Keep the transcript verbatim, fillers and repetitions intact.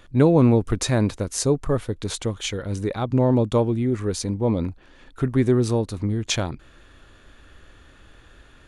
No one will pretend that so perfect a structure as the abnormal double uterus in woman could be the result of mere chance.